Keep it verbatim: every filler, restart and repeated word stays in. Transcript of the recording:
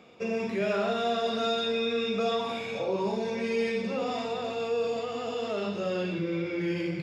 كان البحر